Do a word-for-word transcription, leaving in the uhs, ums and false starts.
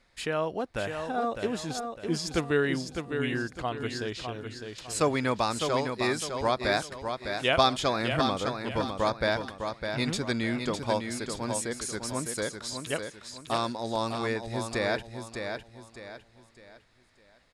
Shell, what the Shell, hell? What the it was just hell? it was just a very, a very weird conversation. conversation. So we know Bombshell, so we know Bombshell is brought back. Brought back. Yep. Bombshell and yep. her mother were both brought back, brought back into the new Don't Call It six one six, six one six. Yep. Um, along with his dad, his dad, his dad.